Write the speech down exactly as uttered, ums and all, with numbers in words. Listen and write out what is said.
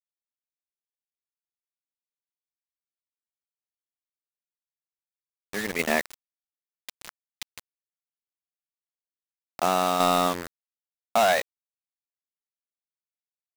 You're gonna be next. Um. All right.